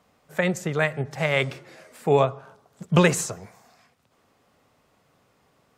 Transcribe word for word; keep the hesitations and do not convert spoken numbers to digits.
fancy Latin tag for blessing.